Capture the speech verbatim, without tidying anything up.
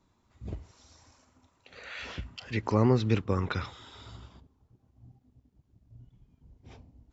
реклама сбербанка